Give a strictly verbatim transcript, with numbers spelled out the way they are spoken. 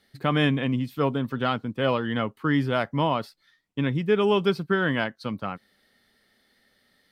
come in and he's filled in for Jonathan Taylor, you know, pre-Zach Moss. You know, he did a little disappearing act sometimes.